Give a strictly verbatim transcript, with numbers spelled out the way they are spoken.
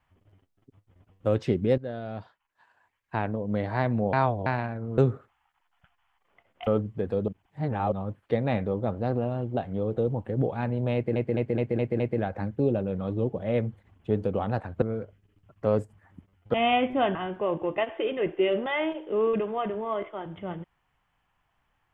Tớ chỉ biết uh, Hà Nội mười hai mùa cao ba tư. Tớ, để tớ đoán hay nào nó cái này tớ cảm giác nó lại nhớ tới một cái bộ anime tên tên tên tên tên tên là tháng tư là lời nói dối của em, cho nên tớ đoán là tháng tư. Tớ Ê, chuẩn à, của của ca sĩ nổi tiếng đấy. Ừ, đúng rồi, đúng rồi, chuẩn chuẩn.